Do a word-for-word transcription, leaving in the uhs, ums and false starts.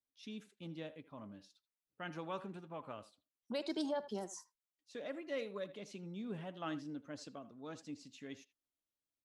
Chief India Economist. Pranjal, welcome to the podcast. Great to be here, Piers. So every day we're getting new headlines in the press about the worsening situation